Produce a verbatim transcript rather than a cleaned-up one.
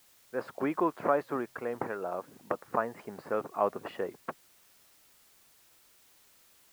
The squiggle tries to reclaim her love, but finds himself out of shape.